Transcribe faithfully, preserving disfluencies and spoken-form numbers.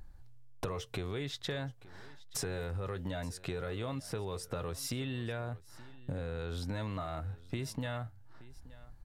Трошки вище, це Городнянський район, село Старосілля, жнивна пісня.